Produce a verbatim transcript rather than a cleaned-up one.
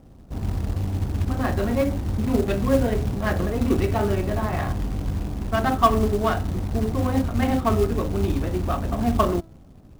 มันอาจจะไม่ได้อยู่กันด้วยเลยมันอาจจะไม่ได้อยู่ด้วยกันเลยก็ได้อ่ะแล้วถ้าเขารู้อ่ะกูสู้ไม่ไม่ให้เขารู้ดีกว่ากูหนีไปดีกว่าไม่ต้องให้เขารู้